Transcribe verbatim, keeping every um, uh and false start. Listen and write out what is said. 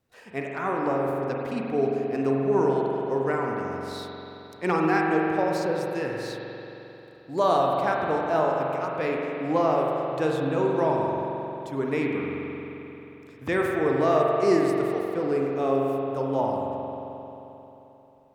and our love for the people and the world around us. And on that note, Paul says this: love, capital L, agape love, does no wrong to a neighbor. Therefore, love is the fulfilling of the law.